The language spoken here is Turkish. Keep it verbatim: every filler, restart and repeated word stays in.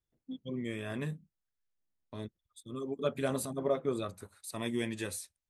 Olmuyor yani. Ondan sonra burada planı sana bırakıyoruz artık. Sana güveneceğiz.